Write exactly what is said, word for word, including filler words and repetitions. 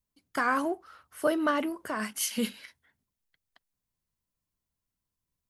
Carro foi Mario Kart.